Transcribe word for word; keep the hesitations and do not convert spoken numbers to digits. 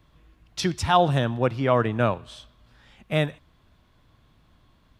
to tell him what he already knows. And